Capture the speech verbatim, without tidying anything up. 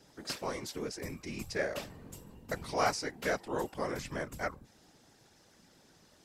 explains to us in detail a classic death row punishment at